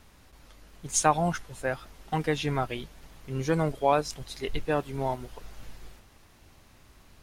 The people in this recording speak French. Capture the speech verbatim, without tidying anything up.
Il s'arrange pour faire engager Marie, une jeune Hongroise dont il est éperdument amoureux.